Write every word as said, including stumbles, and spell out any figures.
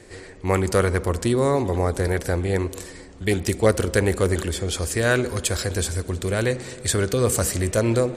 monitores deportivos, vamos a tener también veinticuatro técnicos de inclusión social, ocho agentes socioculturales y sobre todo facilitando